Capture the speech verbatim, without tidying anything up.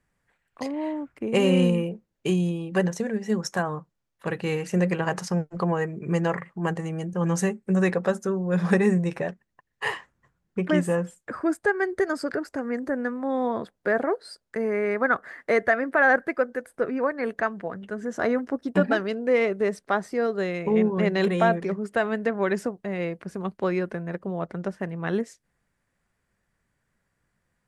Ok. Eh, y bueno, siempre me hubiese gustado, porque siento que los gatos son como de menor mantenimiento, o no sé, no sé, capaz tú me puedes indicar que Pues quizás. justamente nosotros también tenemos perros. Eh, bueno, eh, también para darte contexto, vivo en el campo, entonces hay un poquito Ujú. también de, de espacio de, en, Uh, en el patio, increíble. justamente por eso eh, pues hemos podido tener como tantos animales.